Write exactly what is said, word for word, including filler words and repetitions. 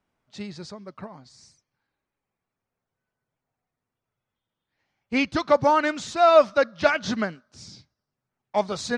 Jesus on the cross. He took upon himself the judgment of the sin